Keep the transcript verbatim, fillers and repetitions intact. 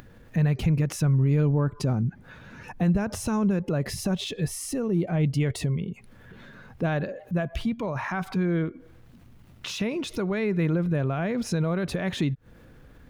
and I can get some real work done. And that sounded like such a silly idea to me, that that people have to change the way they live their lives in order to actually